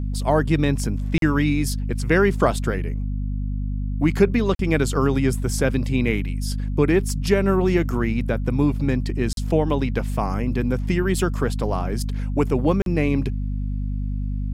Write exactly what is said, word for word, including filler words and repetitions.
arguments and theories. It's very frustrating. We could be looking at as early as the seventeen eighties, but it's generally agreed that the movement is formally defined and the theories are crystallized with a woman named